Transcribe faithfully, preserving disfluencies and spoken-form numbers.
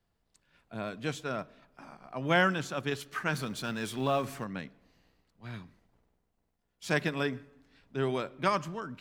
Uh, just a, uh, awareness of His presence and His love for me. Wow. Secondly, there was, God's Word